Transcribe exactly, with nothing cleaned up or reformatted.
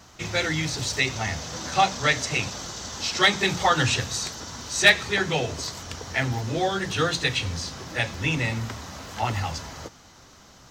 Better use of state land, cut red tape, strengthen partnerships, set clear goals, and reward jurisdictions that lean in on housing.